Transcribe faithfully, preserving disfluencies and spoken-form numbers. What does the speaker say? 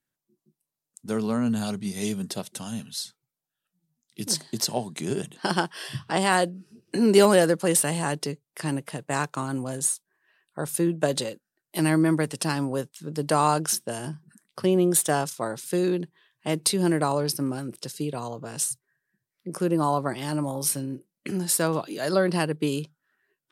they're learning how to behave in tough times. It's it's all good. I had, the only other place I had to kind of cut back on was our food budget. And I remember at the time with the dogs, the cleaning stuff, our food, I had two hundred dollars a month to feed all of us, including all of our animals. And so I learned how to be